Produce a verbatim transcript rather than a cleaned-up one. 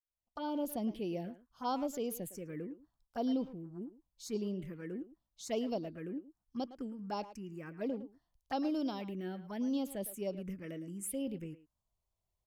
ಅಪಾರ ಸಂಖ್ಯೆಯ ಹಾವಸೆ-ಸಸ್ಯಗಳು, ಕಲ್ಲುಹೂವು, ಶಿಲೀಂಧ್ರಗಳು, ಶೈವಲಗಳು ಮತ್ತು ಬ್ಯಾಕ್ಟೀರಿಯಾಗಳು ತಮಿಳುನಾಡಿನ ವನ್ಯ ಸಸ್ಯ ವಿಧಗಳಲ್ಲಿ ಸೇರಿವೆ.